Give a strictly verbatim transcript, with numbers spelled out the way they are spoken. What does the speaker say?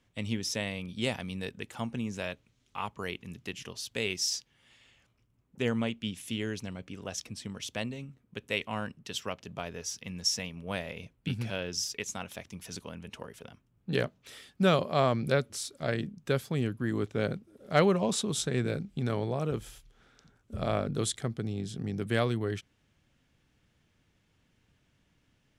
And he was saying, yeah, I mean, the, the companies that operate in the digital space, there might be fears and there might be less consumer spending, but they aren't disrupted by this in the same way because mm-hmm. it's not affecting physical inventory for them. Yeah. No, um, that's I definitely agree with that. I would also say that, you know, a lot of uh, those companies, I mean, the valuation